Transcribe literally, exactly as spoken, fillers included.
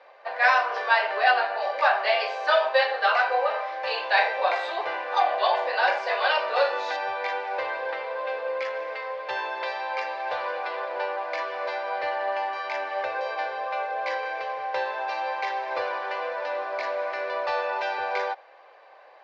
Carlos Marihuela com Rua dez, São Bento da Lagoa, em Itaipuaçu. Um bom final de semana a todos.